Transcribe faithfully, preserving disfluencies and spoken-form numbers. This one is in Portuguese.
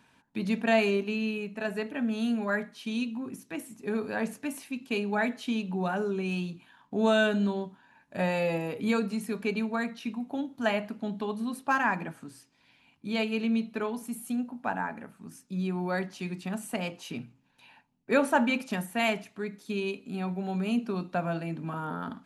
Pedi para ele trazer para mim o artigo, especi- eu especifiquei o artigo, a lei, o ano, eh, e eu disse que eu queria o artigo completo com todos os parágrafos. E aí ele me trouxe cinco parágrafos e o artigo tinha sete. Eu sabia que tinha sete porque em algum momento eu estava lendo uma,